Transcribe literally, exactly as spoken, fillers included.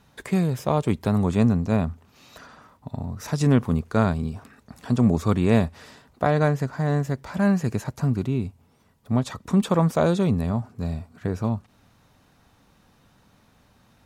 어떻게 쌓아져 있다는 거지 했는데 어, 사진을 보니까 이 한쪽 모서리에 빨간색, 하얀색, 파란색의 사탕들이 정말 작품처럼 쌓여져 있네요. 네, 그래서